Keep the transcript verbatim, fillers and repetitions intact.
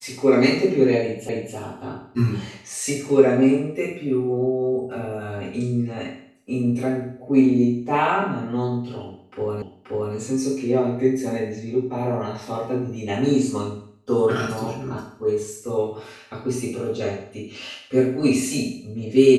Sicuramente più realizzata, Mh. sicuramente più, uhm, in in tranquillità, ma non troppo, troppo, nel senso che io ho intenzione di sviluppare una sorta di dinamismo Certo, intorno a certo. questo a questi progetti. Per cui sì, mi ve